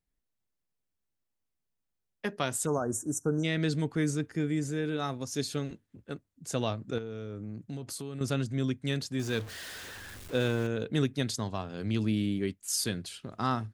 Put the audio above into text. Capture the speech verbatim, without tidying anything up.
Epá, sei lá, isso, isso para mim é a mesma coisa que dizer, ah, vocês são, eh, sei lá, eh, uma pessoa nos anos de mil e quinhentos dizer, eh, mil e quinhentos não vá, mil e oitocentos. Ah,